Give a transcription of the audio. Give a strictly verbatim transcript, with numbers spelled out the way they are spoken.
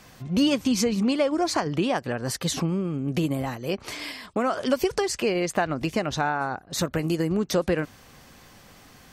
dieciséis mil euros al día, que la verdad es que es un dineral, ¿eh? Bueno, lo cierto es que esta noticia nos ha sorprendido y mucho, pero